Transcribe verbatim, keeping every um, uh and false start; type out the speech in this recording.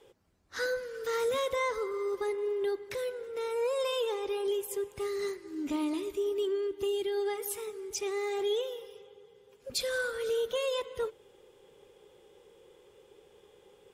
ಹಂಬಲದ ಹೂವನ್ನು ಕಣ್ಣಲ್ಲಿ ಅರಳಿಸುತ್ತ ಗಳದಿ ನಿಂತಿರುವ ಸಂಚಾರಿ ಜೋಳಿಗೆಯ